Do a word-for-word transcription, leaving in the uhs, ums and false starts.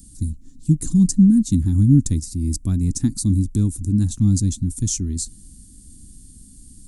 You can't imagine how irritated he is by the attacks on his bill for the nationalisation of fisheries.